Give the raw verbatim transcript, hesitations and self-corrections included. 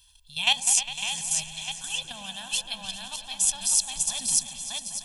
Yes, yes, I know enough, I know enough, myself splendid.